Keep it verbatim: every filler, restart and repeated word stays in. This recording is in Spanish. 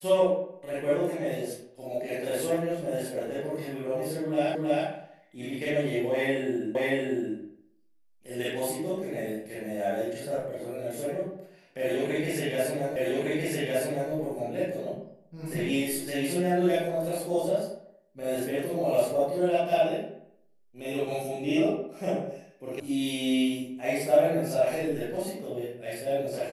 So, recuerdo que me des- como que entre sueños me desperté porque vibró mi celular y vi que me llegó el, el, el depósito que me, que me había dicho esta persona en el sueño, pero yo creí que seguía sonando, pero yo creí que seguía sonando por completo, ¿no? Ujú. Seguí, seguí soñando ya con otras cosas, me despierto como a las cuatro de la tarde, medio confundido, porque, y ahí estaba el mensaje del depósito, güey, ahí estaba el mensaje.